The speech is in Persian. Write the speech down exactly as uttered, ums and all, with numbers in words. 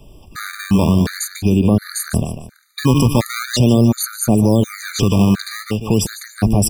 با آن گریبان دارد. متفاوت چنان سلوار شدم پرس نفس